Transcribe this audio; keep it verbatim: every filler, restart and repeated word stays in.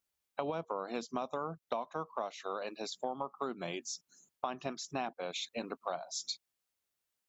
However, his mother, Doctor Crusher, and his former crewmates find him snappish and depressed.